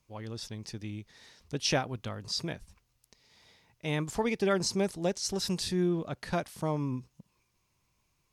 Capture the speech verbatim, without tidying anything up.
while you're listening to the, the chat with Darden Smith. And before we get to Darden Smith, let's listen to a cut from